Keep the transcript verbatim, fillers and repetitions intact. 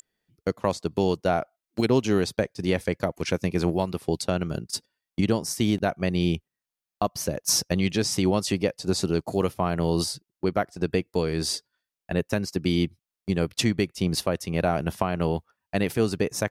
across the board that, with all due respect to the F A Cup, which I think is a wonderful tournament, you don't see that many upsets. And you just see, once you get to the sort of quarterfinals, we're back to the big boys, and it tends to be, you know, two big teams fighting it out in the final, and it feels a bit